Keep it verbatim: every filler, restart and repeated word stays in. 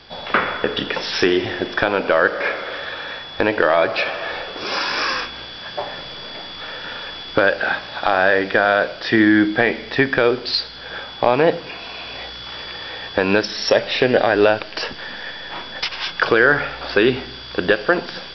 If you can see, it's kind of dark in a garage. But I got to paint two coats on it. And this section I left clear. See the difference?